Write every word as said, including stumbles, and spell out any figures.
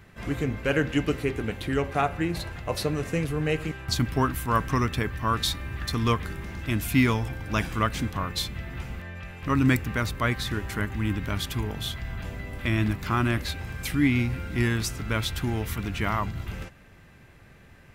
We can better duplicate the material properties of some of the things we're making. It's important for our prototype parts to look and feel like production parts. In order to make the best bikes here at Trek, we need the best tools. And the Connex three is the best tool for the job.